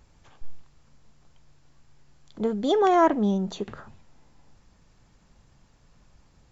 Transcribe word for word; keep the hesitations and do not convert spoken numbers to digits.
любимый арменчик